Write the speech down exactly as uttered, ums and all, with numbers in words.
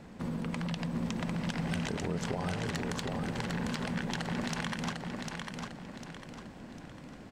Make it worthwhile, worthwhile.